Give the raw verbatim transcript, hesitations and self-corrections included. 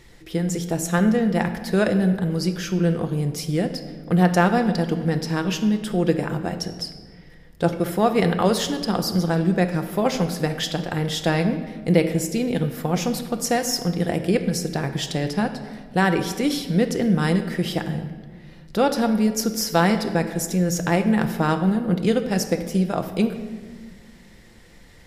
sich das Handeln der AkteurInnen an Musikschulen orientiert und hat dabei mit der dokumentarischen Methode gearbeitet. Doch bevor wir in Ausschnitte aus unserer Lübecker Forschungswerkstatt einsteigen, in der Christine ihren Forschungsprozess und ihre Ergebnisse dargestellt hat, lade ich dich mit in meine Küche ein. Dort haben wir zu zweit über Christines eigene Erfahrungen und ihre Perspektive auf Ink